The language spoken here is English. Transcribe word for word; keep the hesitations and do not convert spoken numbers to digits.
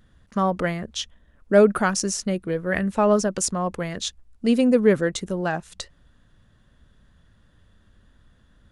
Small branch. Road crosses Snake River and follows up a small branch, leaving the river to the left.